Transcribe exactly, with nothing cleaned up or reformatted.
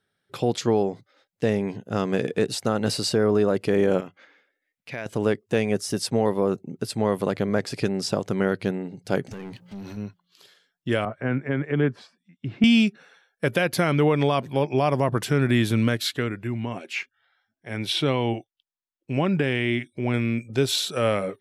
cultural thing. Um, it, it's not necessarily like a uh, Catholic thing. It's it's more of a it's more of like a Mexican South American type thing. Mm-hmm. Yeah, and, and and it's he at that time there wasn't a lot a lot of opportunities in Mexico to do much, and so one day when this uh,